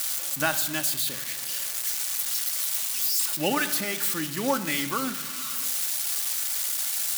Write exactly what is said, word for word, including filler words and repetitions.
that's necessary. What would it take for your neighbor